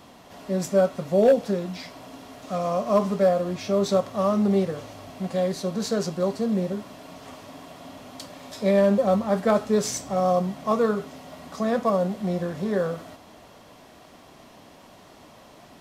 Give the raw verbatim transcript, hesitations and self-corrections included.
is that the voltage uh, of the battery shows up on the meter. Okay, so this has a built-in meter. And um, I've got this um, other clamp-on meter here